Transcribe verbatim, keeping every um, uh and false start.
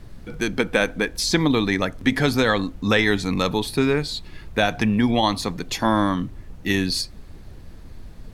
But that, that similarly, like, because there are layers and levels to this, that the nuance of the term is